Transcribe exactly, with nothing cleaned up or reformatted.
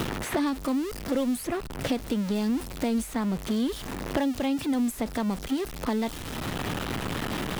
សហគមន៍រួមស្រុកខេត្តទាំងយ៉ាងតែងសាមគ្គីប្រឹងប្រែងក្នុងសកម្មភាពផលិត